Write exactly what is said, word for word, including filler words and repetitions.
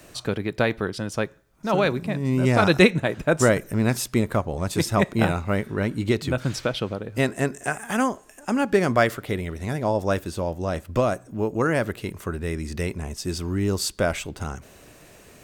let's go to get diapers. And it's like, no so, way, we can't. That's yeah. not a date night. That's right. I mean, that's being a couple. That's just help, yeah. you know, right, right. You get to. Nothing special about it. And and I don't, I'm not big on bifurcating everything. I think all of life is all of life. But what we're advocating for today, these date nights, is a real special time.